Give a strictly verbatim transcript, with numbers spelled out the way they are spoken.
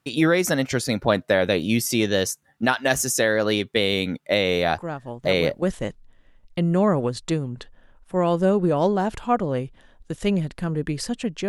you raise an interesting point there that you see this not necessarily being a uh, gravel that a, went with it, and Nora was doomed. For although we all laughed heartily, the thing had come to be such a joke